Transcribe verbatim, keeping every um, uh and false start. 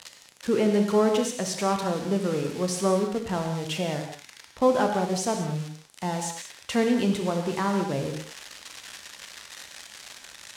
who in the gorgeous Estrato livery was slowly propelling a chair, pulled up rather suddenly, as, turning into one of the alleyways,